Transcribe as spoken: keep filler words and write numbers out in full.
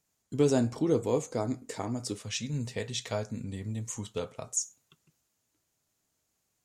Über seinen Bruder Wolfgang kam er zu verschiedenen Tätigkeiten neben dem Fußballplatz.